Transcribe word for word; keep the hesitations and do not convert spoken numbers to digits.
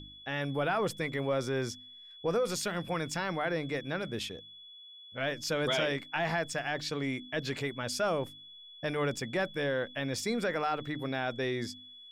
And what I was thinking was, is, well, there was a certain point in time where I didn't get none of this shit, right? So it's right. like I had to actually educate myself in order to get there. And it seems like a lot of people nowadays,